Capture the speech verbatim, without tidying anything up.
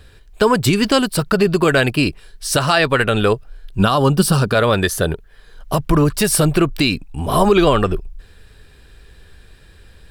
తమ జీవితాలు చక్కదిద్దుకోడానికి సహాయపడటంలో నా వంతు సహకారం అందిస్తాను. అప్పుడు వచ్చే సంతృప్తి మామూలుగా ఉండదు.